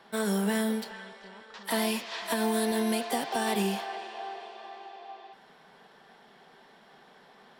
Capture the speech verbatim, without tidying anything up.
Around, I, I wanna make that body